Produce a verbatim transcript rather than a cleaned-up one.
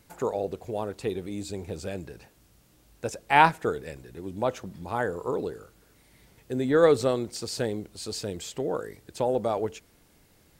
after all the quantitative easing has ended. That's after it ended. It was much higher earlier. In the Eurozone, it's the same, it's the same story. It's all about what you